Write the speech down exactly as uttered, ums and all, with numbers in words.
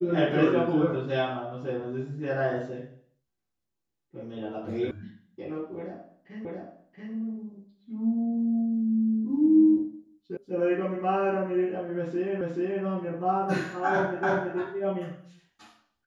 El precio justo se llama, no sé, no sé si era ese. Pues mira, la pegué. Qué locura. Locura. Su- Se lo dedico a mi madre, a mi, a mi vecino, vecino, a mi hermano, a mi padre, a mi tío, a mi tío, a mi...